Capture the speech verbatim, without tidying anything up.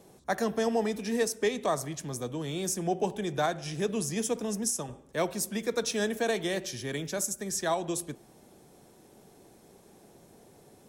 A campanha é um momento de respeito às vítimas da doença e uma oportunidade de reduzir sua transmissão. É o que explica Tatiane Fereghetti, gerente assistencial do hospital.